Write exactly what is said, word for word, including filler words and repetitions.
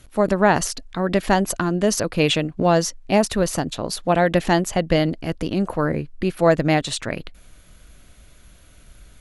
For the rest, our defense on this occasion was, as to essentials, what our defense had been at the inquiry before the magistrate.